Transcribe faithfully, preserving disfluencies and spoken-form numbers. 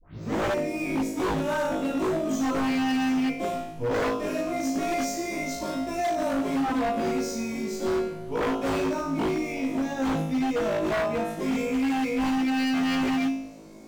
Στην πλάτη μου ζωή, ποτέ μη στήσεις, ποτέ να μην αγαπήσεις, ποτέ να μην έρθει η αγάπη αυτή.